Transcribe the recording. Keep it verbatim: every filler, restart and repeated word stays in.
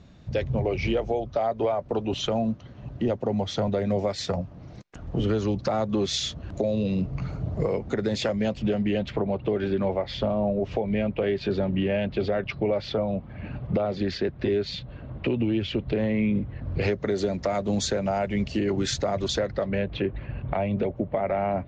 tecnologia voltado à produção e à promoção da inovação. Os resultados com o credenciamento de ambientes promotores de inovação, o fomento a esses ambientes, a articulação das I C Ts, tudo isso tem representado um cenário em que o Estado certamente ainda ocupará